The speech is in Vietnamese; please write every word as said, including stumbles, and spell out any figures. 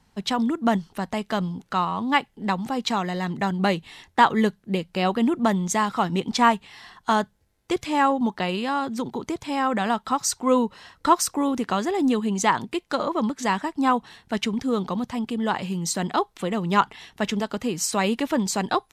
ở trong nút bần và tay cầm có ngạnh đóng vai trò là làm đòn bẩy, tạo lực để kéo cái nút bần ra khỏi miệng chai. À, Tiếp theo, một cái uh, dụng cụ tiếp theo đó là corkscrew. Corkscrew thì có rất là nhiều hình dạng, kích cỡ và mức giá khác nhau, và chúng thường có một thanh kim loại hình xoắn ốc với đầu nhọn, và chúng ta có thể xoáy cái phần xoắn ốc